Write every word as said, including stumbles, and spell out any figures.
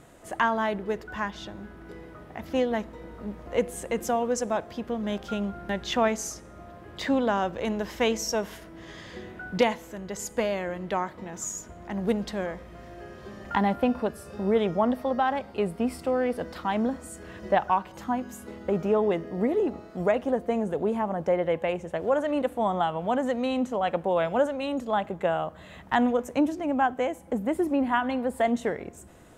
It's allied with passion. I feel like it's, it's always about people making a choice to love in the face of death and despair and darkness and winter. And I think what's really wonderful about it is these stories are timeless. They're archetypes. They deal with really regular things that we have on a day-to-day basis. Like, what does it mean to fall in love? And what does it mean to like a boy? And what does it mean to like a girl? And what's interesting about this is this has been happening for centuries.